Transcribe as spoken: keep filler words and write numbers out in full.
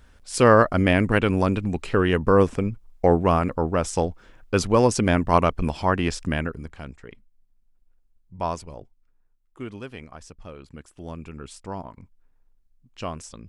Sir, a man bred in London will carry a burthen, or run, or wrestle, as well as a man brought up in the hardiest manner in the country. Boswell. Good living, I suppose, makes the Londoner strong. Johnson.